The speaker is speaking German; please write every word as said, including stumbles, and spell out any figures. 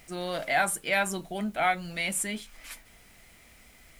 So eher, eher so grundlagenmäßig.